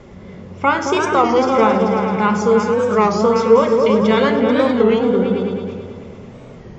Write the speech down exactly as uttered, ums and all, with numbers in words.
Francis Thomas Drive, Russell's, Russell's Road, and Jalan Buloh Merindui.